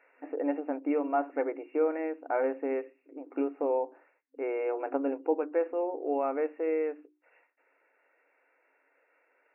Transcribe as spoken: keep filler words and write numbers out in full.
en ese sentido más repeticiones, a veces incluso eh, aumentándole un poco el peso, o a veces